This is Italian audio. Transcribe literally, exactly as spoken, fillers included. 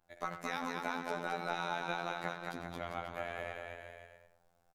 Partiamo intanto dalla, dalla cattura.